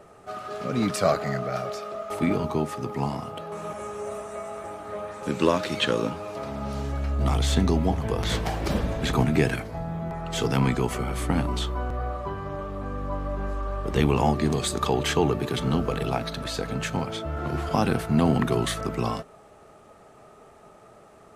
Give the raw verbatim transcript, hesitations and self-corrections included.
What are you talking about? If we all go for the blonde, we block each other. Not a single one of us is going to get her. So then we go for her friends. But they will all give us the cold shoulder because nobody likes to be second choice. What if no one goes for the blonde?